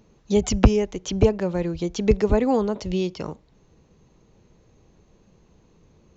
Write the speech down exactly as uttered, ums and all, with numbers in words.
я тебе это тебе говорю я тебе говорю он ответил